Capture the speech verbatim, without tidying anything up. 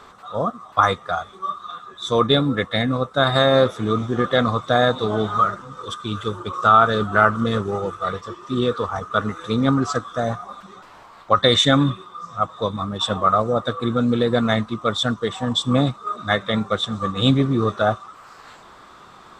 और बाइकार। Sodium retain होता है, फ्लूइड भी रिटेन होता है, तो वो उसकी जो मिक़दार है ब्लड में वो बढ़ सकती है, तो हाइपरनेट्रीमिया मिल सकता है। पोटेशियम आपको हमेशा बढ़ा हुआ तकरीबन मिलेगा नब्बे परसेंट पेशेंट्स में, टेन परसेंट में नहीं भी, भी होता है।